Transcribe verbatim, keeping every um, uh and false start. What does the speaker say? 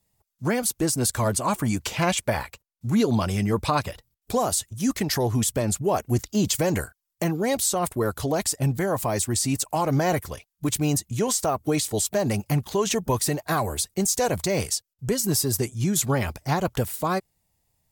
Ramps Business Cards offer you cash back, real money in your pocket. Plus, you control who spends what with each vendor. And Ramps software collects and verifies receipts automatically, which means you'll stop wasteful spending and close your books in hours instead of days. Businesses that use Ramp add up to five...